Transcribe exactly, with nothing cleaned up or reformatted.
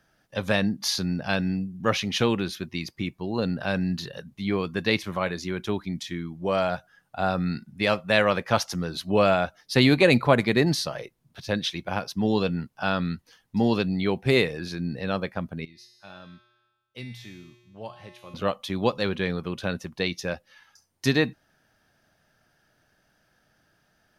events and, and rushing shoulders with these people, and and your the data providers you were talking to were um, the their other customers were. So you were getting quite a good insight, potentially, perhaps more than um, more than your peers in, in other companies, um, into what hedge funds are up to, what they were doing with alternative data. Did it